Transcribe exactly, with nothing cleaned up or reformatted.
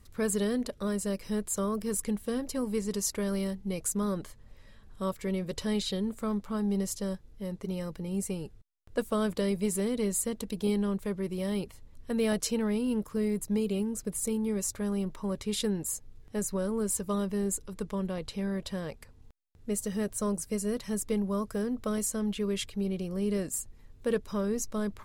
President Isaac Herzog has confirmed he'll visit Australia next month, after an invitation from Prime Minister Anthony Albanese. The five-day visit is set to begin on February the eighth, and the itinerary includes meetings with senior Australian politicians, as well as survivors of the Bondi terror attack. Mister Herzog's visit has been welcomed by some Jewish community leaders, but opposed by